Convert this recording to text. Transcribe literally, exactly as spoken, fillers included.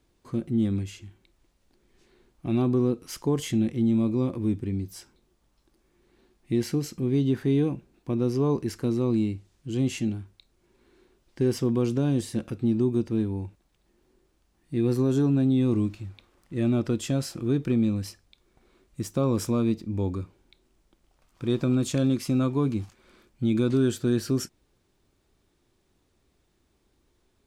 к немощи. Она была скорчена и не могла выпрямиться. Иисус, увидев ее, подозвал и сказал ей: «Женщина, ты освобождаешься от недуга твоего». И возложил на нее руки, и она тотчас выпрямилась и стала славить Бога. При этом начальник синагоги, негодуя, что Иисус